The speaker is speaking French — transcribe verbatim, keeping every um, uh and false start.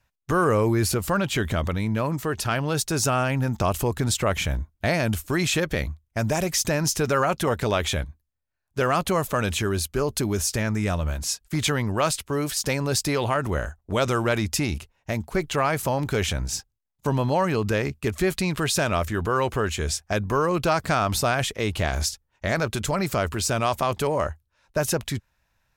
Burrow is a furniture company known for timeless design and thoughtful construction, and free shipping, and that extends to their outdoor collection. Their outdoor furniture is built to withstand the elements, featuring rust-proof stainless steel hardware, weather-ready teak, and quick-dry foam cushions. For Memorial Day, get fifteen percent off your Burrow purchase at burrow.com slash ACAST and up to twenty-five percent off outdoor. That's up to